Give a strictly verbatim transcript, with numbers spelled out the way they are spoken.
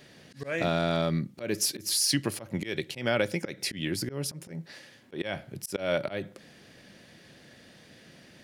Right. Um, but it's it's super fucking good. It came out I think like two years ago or something. But yeah, it's uh, I.